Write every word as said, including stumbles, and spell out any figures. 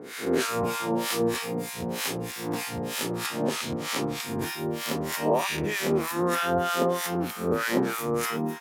Walking around for your